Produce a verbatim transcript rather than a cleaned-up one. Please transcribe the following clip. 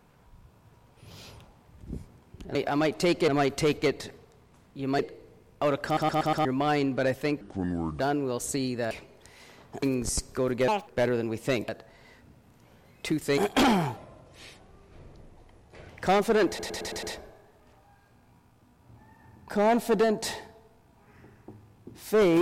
I might take it, I might take it, you might out of con- con- con- your mind, but I think when we're done, we'll see that things go together better than we think. That two things. Confident, confident faith